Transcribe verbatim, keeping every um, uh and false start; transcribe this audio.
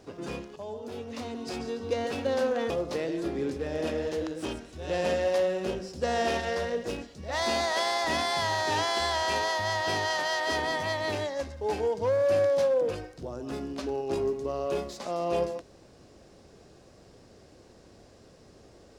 Holding hands together and then we'll dance, dance, dance, dance. Oh, ho, ho. One more box of